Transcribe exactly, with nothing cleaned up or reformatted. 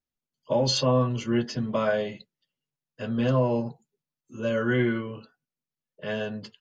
All songs written by Émile Leroux and